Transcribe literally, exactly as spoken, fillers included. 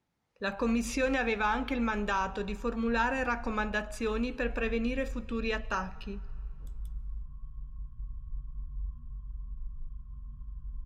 La Commissione aveva anche il mandato di formulare raccomandazioni per prevenire futuri attacchi.